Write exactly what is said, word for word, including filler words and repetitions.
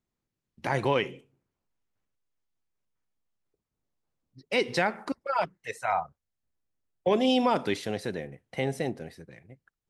だいごい。え、ジャック・マーってさ、ポニーマーと一緒の人だよね。テンセントの人だよね。